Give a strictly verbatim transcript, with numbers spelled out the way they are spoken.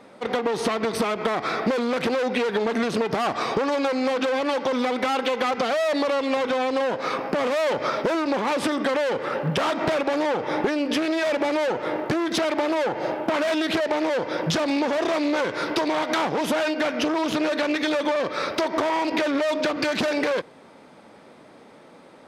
सादिक साहब का, मैं लखनऊ की एक मजलिस में था, उन्होंने नौजवानों को ललकार के कहा था, हे मेरे नौजवानों, पढ़ो, इल्म हासिल करो, डॉक्टर बनो, इंजीनियर बनो, टीचर बनो, पढ़े लिखे बनो। जब मुहर्रम में तुम आका हुसैन का जुलूस लेकर निकलेगो तो कौम के लोग जब देखेंगे